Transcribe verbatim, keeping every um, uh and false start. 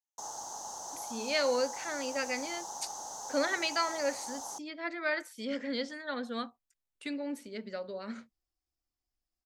企业我看了一下，感觉可能还没到那个时期。他这边儿的企业感觉是那种什么军工企业比较多啊。